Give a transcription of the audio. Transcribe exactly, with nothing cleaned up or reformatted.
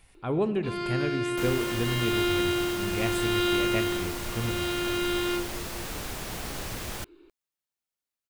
I wondered if Kennedy still eliminated him in guessing at the identity of the criminal.